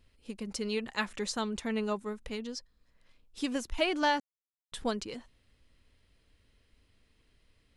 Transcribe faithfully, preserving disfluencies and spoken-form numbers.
he continued after some turning over of pages. "He was paid last twentieth.